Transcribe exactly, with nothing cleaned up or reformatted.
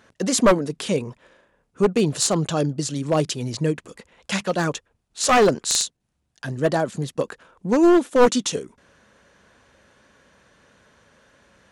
At this moment the king, who had been for some time busily writing in his notebook, cackled out, "Silence!" and read out from his book, "Rule forty-two.